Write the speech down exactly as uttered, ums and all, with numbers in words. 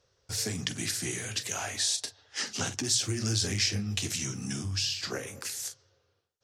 A thing to be feared, Geist. Let this realization give you new strength.